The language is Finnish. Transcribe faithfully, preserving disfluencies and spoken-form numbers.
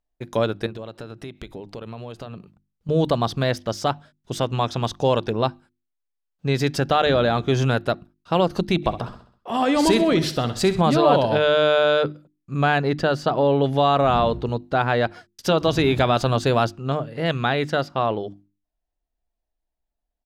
koitettiin tuoda tätä tippikulttuuria. Mä muistan muutamassa mestassa, kun sä oot maksamassa kortilla, niin sit se tarjoilija on kysynyt, että haluatko tipata? Ah, joo, mä sit, muistan. Sit mä oon sellainen, että öö, mä en itse asiassa ollut varautunut tähän. Ja sit se on tosi ikävää sanoa siinä vaiheessa, no en mä itse asiassa halua.